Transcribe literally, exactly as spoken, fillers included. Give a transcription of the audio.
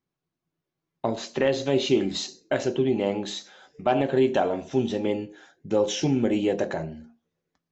Els tres vaixells estatunidencs van acreditar l'enfonsament del submarí atacant.